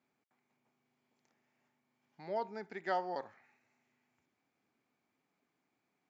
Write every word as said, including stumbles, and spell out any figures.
модный приговор